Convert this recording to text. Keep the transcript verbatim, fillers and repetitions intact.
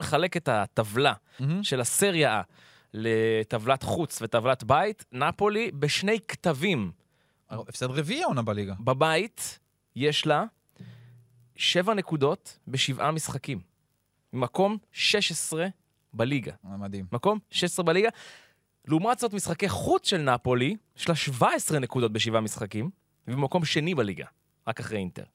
מחלק את הטבלה של הסריה לטבלת חוץ וטבלת בית, נפולי בשני כתבים. הפסד רביעי עונה בליגה. בבית יש לה שבע נקודות בשבעה משחקים. מקום שש עשרה בליגה. מדהים. מקום שש עשרה בליגה. לעומת זאת משחקי חוץ של נפולי, יש לה שבע עשרה נקודות בשבעה משחקים, ובמקום שני בליגה, רק אחרי אינטר.